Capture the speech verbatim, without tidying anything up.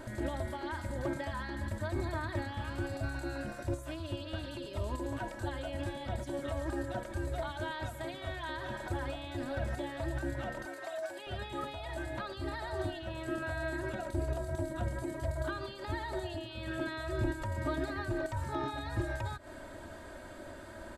loba budak kengarang siung lain curug alasea lain hujan liliwin angin-anginan angin-anginan benang